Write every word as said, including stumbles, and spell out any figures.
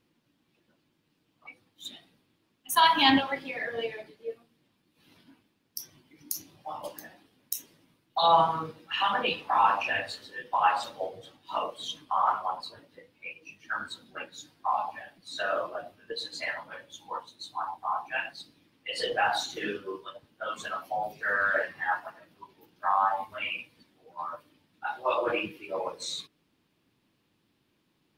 I saw a hand over here earlier. Did you? Oh, okay. Um, how many projects is it advisable to post on one's LinkedIn page in terms of links to projects? So, like the business analytics course and smart projects, is it best to link those in a folder and have like a Google Drive link, or uh, what, what do you feel is?